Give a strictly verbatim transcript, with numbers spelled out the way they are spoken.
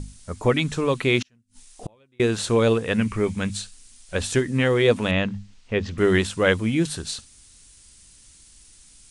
According to location, quality of the soil, and improvements, a certain area of land has various rival uses.